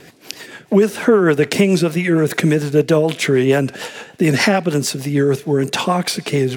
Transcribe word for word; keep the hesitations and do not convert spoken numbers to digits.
With her, the kings of the earth committed adultery, and the inhabitants of the earth were intoxicated